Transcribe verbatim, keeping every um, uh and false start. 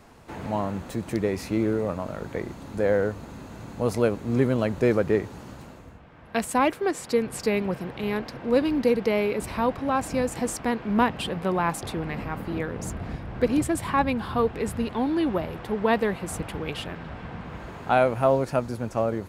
one, two, three days here, another day there. Was li living like day by day. Aside from a stint staying with an aunt, living day to day is how Palacios has spent much of the last two and a half years. But he says having hope is the only way to weather his situation. I always have this mentality of